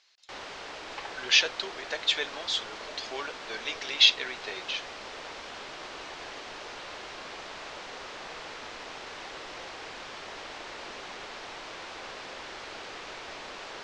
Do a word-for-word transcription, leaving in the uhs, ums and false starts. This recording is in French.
Le château est actuellement sous le contrôle de l'English Heritage.